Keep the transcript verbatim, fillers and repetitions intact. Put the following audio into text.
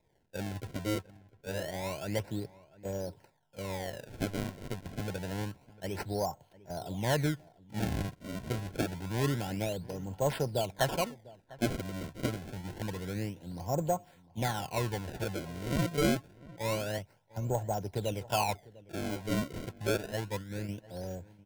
في البيت التي الأسبوع الماضي بدوري مع النائب منتصر ده القسم محمد البدني النهارده مع ايضا الساده المديرين. هنروح بعد كده لقاعه ايضا من